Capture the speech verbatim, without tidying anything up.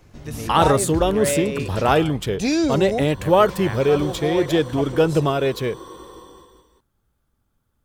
આ રસોડાનું સિંક ભરાયેલું છે અને એંઠવાડથી ભરેલું છે જે દુર્ગંધ મારે છે.